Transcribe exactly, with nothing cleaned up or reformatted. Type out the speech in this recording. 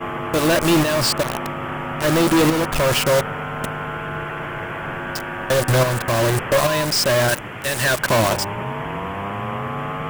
but let me now stop. I may be a little partial. I am melancholy, for I am sad, and have cause.